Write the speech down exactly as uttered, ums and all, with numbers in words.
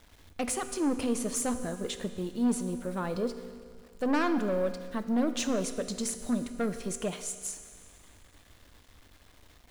Excepting the case of supper, which could be easily provided, the landlord had no choice but to disappoint both his guests.